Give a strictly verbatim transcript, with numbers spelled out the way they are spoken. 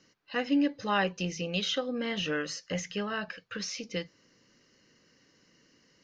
Having applied these initial measures, Esquilache proceeded